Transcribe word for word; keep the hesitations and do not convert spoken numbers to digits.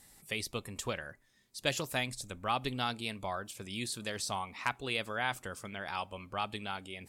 Facebook, and Twitter. Special thanks to the Brobdingnagian Bards for the use of their song Happily Ever After from their album Brobdingnagian